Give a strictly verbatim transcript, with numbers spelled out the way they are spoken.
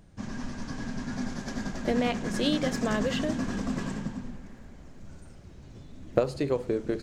Bemerken Sie das Magische? Lass dich auf Höhepunkte